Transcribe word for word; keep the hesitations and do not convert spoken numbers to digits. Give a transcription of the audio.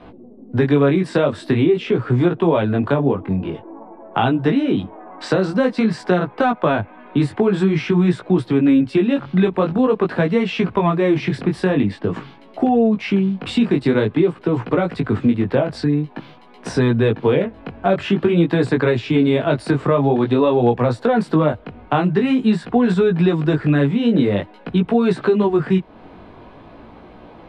договориться о встречах в виртуальном коворкинге. Андрей – создатель стартапа, использующего искусственный интеллект для подбора подходящих помогающих специалистов – коучей, психотерапевтов, практиков медитации. цэ дэ пэ – общепринятое сокращение от цифрового делового пространства – Андрей использует для вдохновения и поиска новых идей.